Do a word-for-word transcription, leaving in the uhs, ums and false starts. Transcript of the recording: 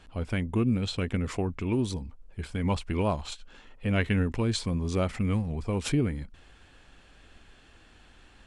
I thank goodness I can afford to lose them, if they must be lost, and I can replace them this afternoon without feeling it.